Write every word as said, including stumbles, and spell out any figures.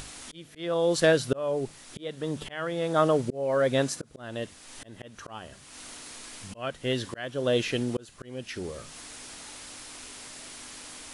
He feels as though he had been carrying on a war against the planet and had triumphed. But his gratulation was premature.